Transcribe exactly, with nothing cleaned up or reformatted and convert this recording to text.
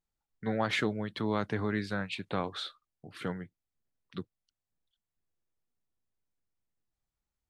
Não achou muito aterrorizante e tal, o filme. Do...